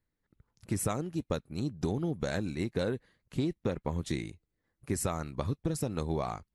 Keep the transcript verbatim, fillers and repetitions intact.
किसान की पत्नी दोनों बैल लेकर खेत पर पहुंची। किसान बहुत प्रसन्न हुआ।